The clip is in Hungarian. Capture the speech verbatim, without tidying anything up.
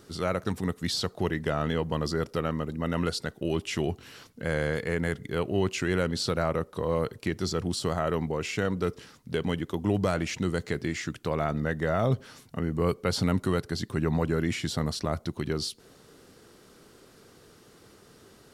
Az árak nem fognak visszakorrigálni abban az értelemben, hogy már nem lesznek olcsó, energi- olcsó élelmiszerárak a kétezer-huszonháromban sem, de, de mondjuk a globális növekedésük talán megáll, amiből persze nem következik, hogy a magyar is, hiszen azt láttuk, hogy az